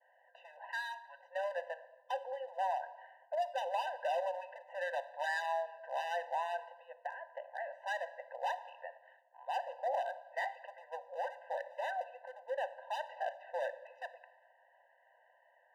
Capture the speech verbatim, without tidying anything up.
to have what's known as an ugly lawn. It wasn't that long ago when we considered a brown, dry lawn to be a bad thing, right? A sign of neglect even. Not anymore. Now you can be rewarded for it. Now you can win a contest for it. These are